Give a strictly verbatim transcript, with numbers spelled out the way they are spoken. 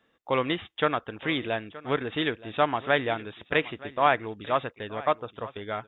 Kolumnist Jonathan Freedland võrdles hiljuti samas väljaandes Brexitit aegluubis aset leidva katastroofiga